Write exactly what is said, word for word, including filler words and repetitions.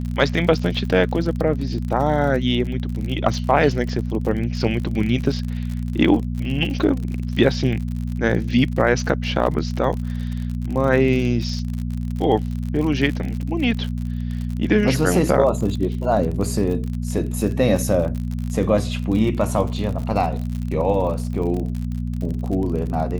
Mas tem bastante até coisa pra visitar e é muito bonito. As praias, né, que você falou pra mim que são muito bonitas. Eu nunca vi assim, né, vi praias capixabas e tal. Mas, pô, pelo jeito é muito bonito. E deixa eu te Mas vocês perguntar. gostam de praia? Você, você, você tem essa... Você gosta de, tipo, ir passar o dia na praia? Quiosque ou um cooler na areia?